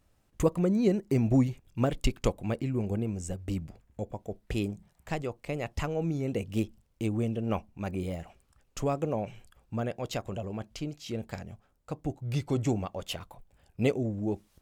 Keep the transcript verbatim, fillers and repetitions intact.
Twak manyien e mbui mar TikTok ma iluongo ni Mzabibu okwako piny ka jo Kenya tang'o miendegi e wendno magihero. Twagno mane ochako ndalo matin chien kanyo kapok giko juma ochako ne owuok